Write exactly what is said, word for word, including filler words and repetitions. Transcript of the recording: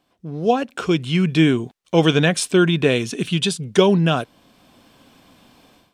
What could you do over the next thirty days if you just go nuts?